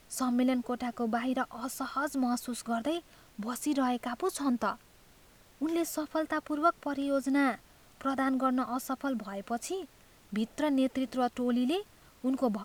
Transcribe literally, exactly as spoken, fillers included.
सम्मेलन कोठाको बाहिर असहज महसुस गर्दै बसिरहेका पो छन् त। उनले सफलतापूर्वक परियोजना प्रदान गर्न असफल भएपछि भित्र नेतृत्व टोलीले उनको